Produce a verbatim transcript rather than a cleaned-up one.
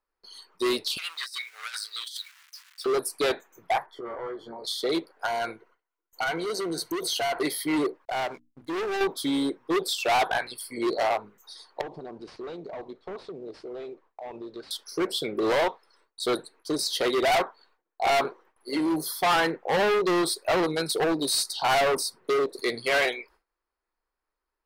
the changes in the resolution. So let's get back to our original shape, and I'm using this Bootstrap. If you um, go to Bootstrap and if you um, open up this link, I'll be posting this link on the description below, so please check it out. Um, you will find all those elements, all the styles built in here in